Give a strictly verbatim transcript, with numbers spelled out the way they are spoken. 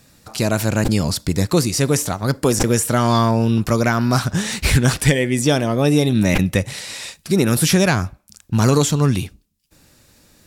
Chiara Ferragni ospite, così sequestrava, che poi sequestrava un programma in una televisione, ma come ti viene in mente? Quindi non succederà, ma loro sono lì.